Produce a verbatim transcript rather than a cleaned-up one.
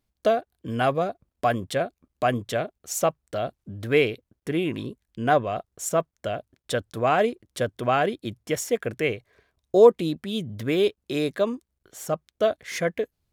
सप्त नव पञ्च पञ्च सप्त द्वे त्रीणि नव सप्त चत्वारि चत्वारि इत्यस्य कृते ओटिपि द्वे एकं सप्त षट्